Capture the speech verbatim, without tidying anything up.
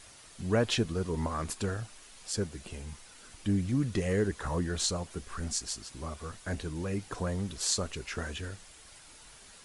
"Wretched little monster," said the king, "do you dare to call yourself the princess's lover, and to lay claim to such a treasure?"